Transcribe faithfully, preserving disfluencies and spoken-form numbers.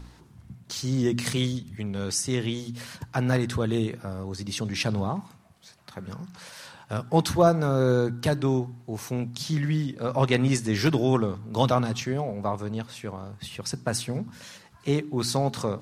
qui écrit une série Anna l'étoilée euh, aux éditions du Chat Noir. C'est très bien. Euh, Antoine euh, Cadeau, au fond, qui lui euh, organise des jeux de rôle grandeur nature. On va revenir sur, euh, sur cette passion. Et au centre